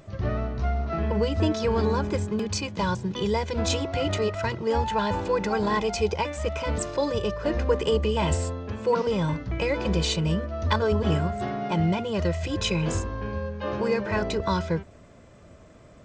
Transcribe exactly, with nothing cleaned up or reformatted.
We think you will love this new two thousand eleven Jeep Patriot front-wheel drive four-door Latitude X. It comes fully equipped with A B S, four-wheel, air conditioning, alloy wheels, and many other features. We are proud to offer